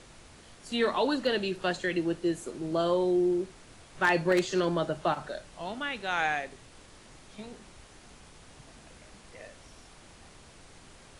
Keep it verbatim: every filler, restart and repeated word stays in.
So you're always going to be frustrated with this low vibrational motherfucker. Oh my god. Can... Yes.